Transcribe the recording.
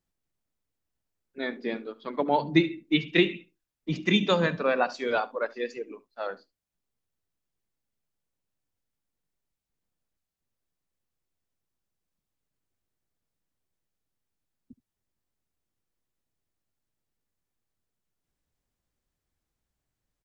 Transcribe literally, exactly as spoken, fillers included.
No entiendo. Son como di- distri- distritos dentro de la ciudad, por así decirlo, ¿sabes?